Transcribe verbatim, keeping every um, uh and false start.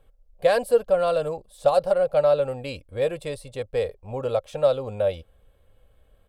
Cancer కణాలను సాధారణ కణాల నుండి వేరు చేసి చెప్పే మూడు లక్షణాలు ఉన్నాయి.